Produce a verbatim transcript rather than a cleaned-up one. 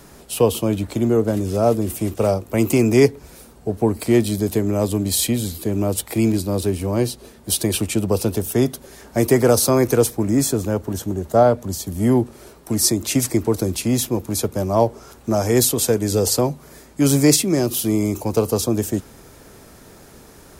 situações de crime organizado, enfim, para entender o porquê de determinados homicídios, determinados crimes nas regiões. Isso tem surtido bastante efeito. A integração entre as polícias, né, a Polícia Militar, a Polícia Civil, a Polícia Científica, importantíssima, a Polícia Penal, na ressocialização e os investimentos em contratação de efetivo.